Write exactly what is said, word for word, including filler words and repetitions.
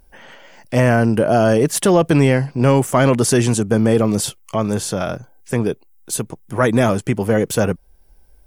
And uh, it's still up in the air. No final decisions have been made on this on this uh, thing that right now is people very upset about.